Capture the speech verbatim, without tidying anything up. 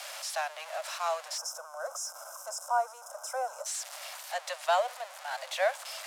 understanding of how the system works is Päivi Petrelius, a development manager